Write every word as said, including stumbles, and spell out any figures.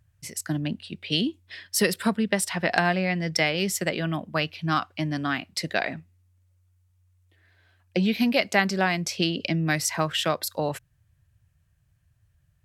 it's going to make you pee. So it's probably best to have it earlier in the day so that you're not waking up in the night to go. You can get dandelion tea in most health shops or